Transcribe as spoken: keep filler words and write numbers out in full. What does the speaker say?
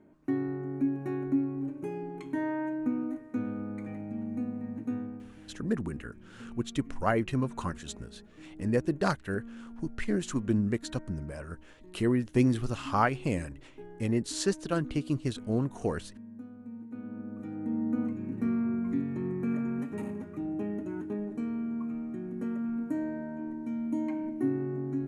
Mister Midwinter, which deprived him of consciousness, and that the doctor, who appears to have been mixed up in the matter, carried things with a high hand, and insisted on taking his own course.